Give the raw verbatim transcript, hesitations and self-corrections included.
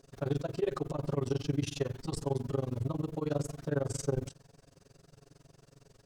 Także taki ekopatrol rzeczywiście został uzbrojony w nowy pojazd. Teraz